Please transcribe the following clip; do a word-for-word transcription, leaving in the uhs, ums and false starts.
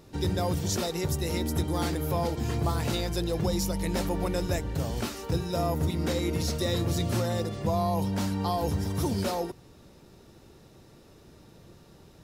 Your nose, we sled hips to hips to grind and fold. My hands on your waist like I never wanna let go. The love we made each day was incredible. Oh, who knows?